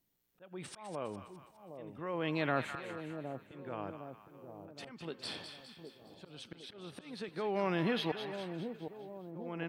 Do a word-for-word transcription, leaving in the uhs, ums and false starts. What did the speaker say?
that we follow in growing in our faith in God. A template, so to speak. So the things that go on in His life go on in